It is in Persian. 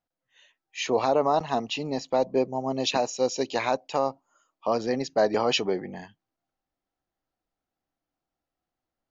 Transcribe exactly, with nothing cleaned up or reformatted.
شوهر من همچین نسبت به مامانش حساسه که حتی حاضر نیست بدیهاشو ببینه.